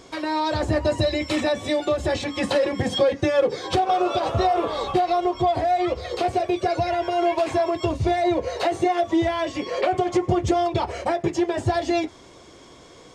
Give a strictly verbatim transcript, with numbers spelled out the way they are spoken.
Na hora certa, se ele quisesse um doce, acho que seria um biscoiteiro. Chama no carteiro, pega no correio. Mas sabe que agora, mano, você é muito feio. Essa é a viagem, eu tô tipo Jonga, rap de mensagem.